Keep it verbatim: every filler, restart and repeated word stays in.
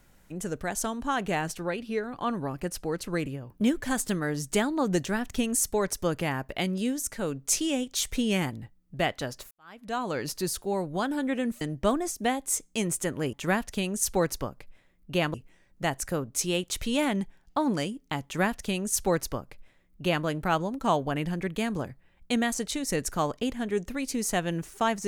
To the Press On podcast right here on Rocket Sports Radio. New customers download the DraftKings Sportsbook app and use code T H P N. Bet just five dollars to score one hundred in bonus bets instantly. DraftKings Sportsbook. Gambling. That's code T H P N only at DraftKings Sportsbook. Gambling problem? Call one eight hundred gambler. In Massachusetts, call eight hundred, three two seven, five zero